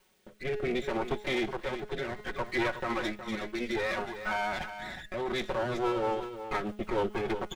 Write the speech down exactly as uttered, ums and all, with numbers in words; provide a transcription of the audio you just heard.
E quindi siamo tutti, portiamo tutti le nostre coppie a San Valentino, quindi è un, è un ritrovo antico per